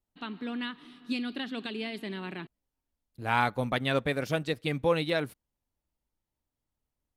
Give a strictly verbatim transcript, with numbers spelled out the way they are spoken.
Pamplona y en otras localidades de Navarra. La ha acompañado Pedro Sánchez, quien pone ya el